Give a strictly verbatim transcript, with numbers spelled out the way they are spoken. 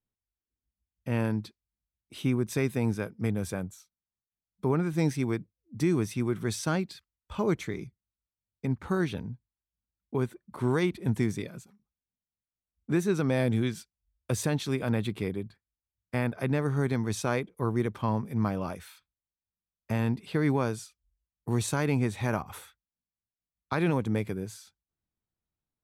And he would say things that made no sense. But one of the things he would do is he would recite poetry in Persian with great enthusiasm. This is a man who's essentially uneducated, and I'd never heard him recite or read a poem in my life. And here he was, reciting his head off. I didn't know what to make of this.